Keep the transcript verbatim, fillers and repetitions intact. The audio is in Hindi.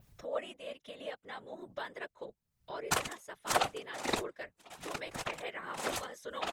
थोड़ी देर के लिए अपना मुंह बंद रखो और इतना सफाई देना छोड़कर जो मैं कह रहा हूँ वह सुनो।